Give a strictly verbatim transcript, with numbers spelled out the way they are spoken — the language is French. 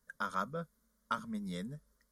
Arabe, arménienne,